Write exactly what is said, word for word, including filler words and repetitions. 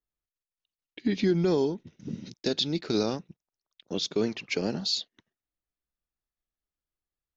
Did you know that Nicola was going to join us?